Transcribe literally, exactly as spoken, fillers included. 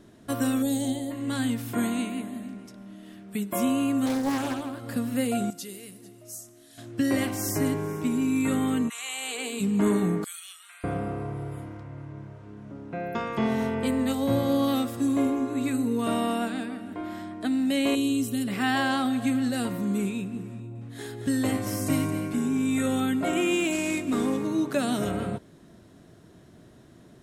My friend, Redeemer, Rock of Ages, blessed be your name, O God. In awe of who you are, amazed at how you love me, blessed be your name, O God.